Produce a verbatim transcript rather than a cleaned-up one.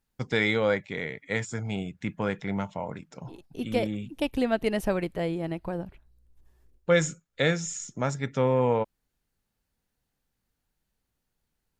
Yo te digo de que ese es mi tipo de clima favorito. ¿Y, y qué, Y qué clima tienes ahorita ahí en Ecuador? pues es más que todo